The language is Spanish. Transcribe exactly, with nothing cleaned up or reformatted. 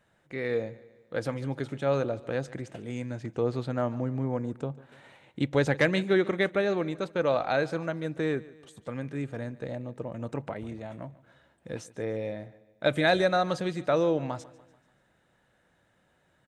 Que eso mismo que he escuchado de las playas cristalinas y todo eso suena muy, muy bonito. Y pues acá en México yo creo que hay playas bonitas, pero ha de ser un ambiente pues, totalmente diferente en otro, en otro país ya, ¿no? Este, al final del día nada más he visitado más